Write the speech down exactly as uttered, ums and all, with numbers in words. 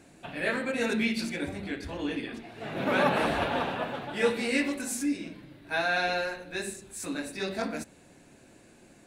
And everybody on the beach is going to think you're a total idiot. But you'll be able to see uh, this celestial compass.